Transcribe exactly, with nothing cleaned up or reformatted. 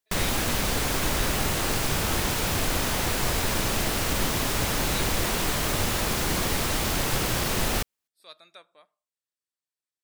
so అతను తప్ప